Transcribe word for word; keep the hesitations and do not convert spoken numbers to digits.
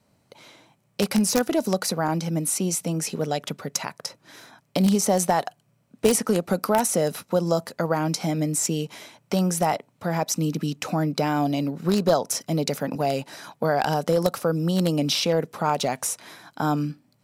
a conservative looks around him and sees things he would like to protect. And he says that basically a progressive would look around him and see things that perhaps need to be torn down and rebuilt in a different way, where uh, they look for meaning in shared projects. Um,